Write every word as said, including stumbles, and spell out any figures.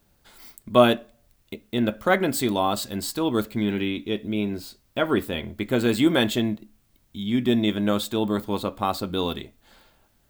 But in the pregnancy loss and stillbirth community, it means everything, because as you mentioned, you didn't even know stillbirth was a possibility.